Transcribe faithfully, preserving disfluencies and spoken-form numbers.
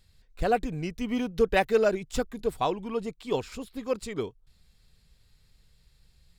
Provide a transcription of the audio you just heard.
খেলাটির নীতিবিরুদ্ধ ট্যাকল আর ইচ্ছাকৃত ফাউলগুলো যে কী অস্বস্তিকর ছিল!